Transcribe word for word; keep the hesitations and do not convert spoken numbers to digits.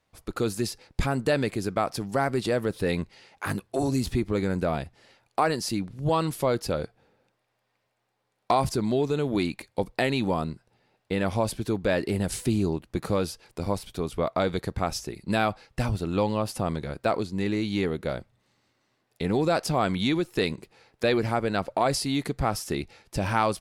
because this pandemic is about to ravage everything and all these people are going to die. I didn't see one photo after more than a week of anyone in a hospital bed in a field because the hospitals were over capacity. Now, that was a long ass time ago. That was nearly a year ago. In all that time, you would think they would have enough I C U capacity to house